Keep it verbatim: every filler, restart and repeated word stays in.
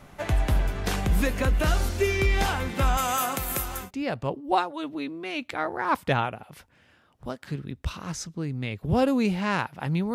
Idea, but what would we make our raft out of? What could we possibly make? What do we have? I mean, we're